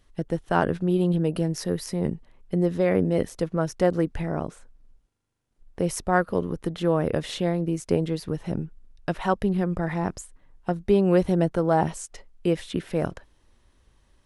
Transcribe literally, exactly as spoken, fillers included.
at the thought of meeting him again so soon, in the very midst of most deadly perils. They sparkled with the joy of sharing these dangers with him, of helping him perhaps, of being with him at the last, if she failed.